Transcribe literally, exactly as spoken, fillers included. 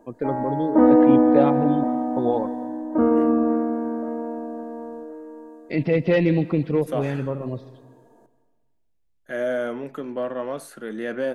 قلت لك برضو الاكل بتاعهم حوار. انت ايه تاني ممكن تروحه يعني صح. بره مصر؟ آه ممكن بره مصر اليابان.